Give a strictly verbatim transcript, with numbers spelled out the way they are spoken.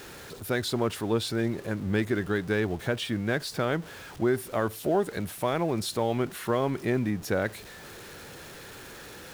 Thanks so much for listening, and make it a great day. We'll catch you next time with our fourth and final installment from Indie Tech.